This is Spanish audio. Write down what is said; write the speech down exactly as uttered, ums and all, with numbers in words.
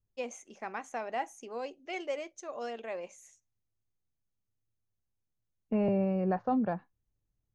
es y jamás sabrás si voy del derecho o del revés. Eh, la sombra.